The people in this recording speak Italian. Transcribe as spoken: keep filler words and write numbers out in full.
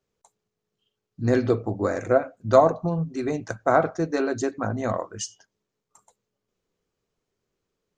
Nel dopoguerra Dortmund diventa parte della Germania Ovest.